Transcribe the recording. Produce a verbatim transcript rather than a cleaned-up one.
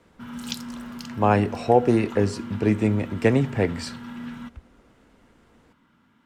My hobby is breeding guinea pigs.